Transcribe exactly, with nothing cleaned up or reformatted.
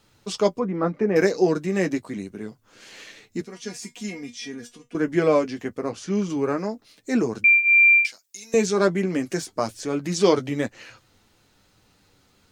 lo scopo di mantenere ordine ed equilibrio. I processi chimici e le strutture biologiche però si usurano e l'ordine lascia inesorabilmente spazio al disordine.